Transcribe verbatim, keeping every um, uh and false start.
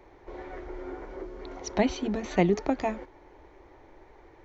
спасибо салют пока